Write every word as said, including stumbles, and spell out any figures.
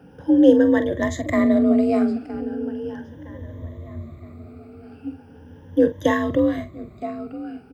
พรุ่งนี้มันวันหยุดราชการแล้วรู้หรือยังหยุดยาวด้วยหยุดยาวด้วย